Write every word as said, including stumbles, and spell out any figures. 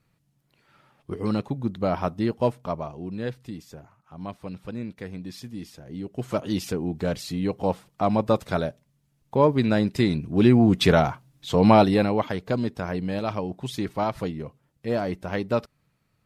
wuxuuna ku gudbaa haddii qof qaba uu neeftiisa ama fanfaniinka hindisidiisa iyo qufaciisa uu gaarsiiyo qof ama dad kale. covid nineteen weli wuu jiraa, Soomaaliyana waxay ka mid tahay meelaha uu ku sii faafayo ee ay tahay dad